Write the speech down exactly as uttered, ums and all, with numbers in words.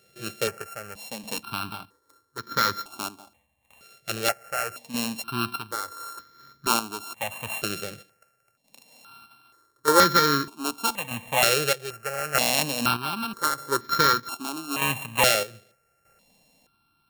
we focus on the simple conduct, the Christ conduct, and what Christ means to each of us during this special season. There was a nativity play that was going on in a Roman Catholic church many years ago.